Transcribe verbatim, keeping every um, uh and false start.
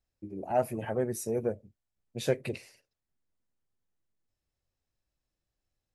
بالعافية يا حبايبي السيدة. مشكل.